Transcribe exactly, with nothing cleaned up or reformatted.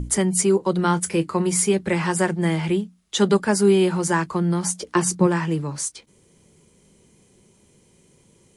licenciu od Maltskej komisie pre hazardné hry, čo dokazuje jeho zákonnosť a spoľahlivosť.